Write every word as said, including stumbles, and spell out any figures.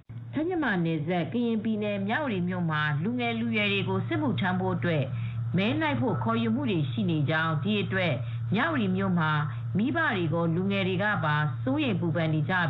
ထိုင်းမြန်မာနယ်စပ်ကရင်ပြည်နယ်မြဝတီမြို့မှာလူငယ်လူရွယ်တွေကိုစစ်မှုထမ်းဖို့အတွက်မဲလိုက်ဖို့ခေါ်ယူမှုတွေရှိနေကြောင်းဒီအတွက်မြဝတီမြို့မှာမိဘတွေကလူငယ်တွေကပါစိုးရိမ်ပူပန်နေကြ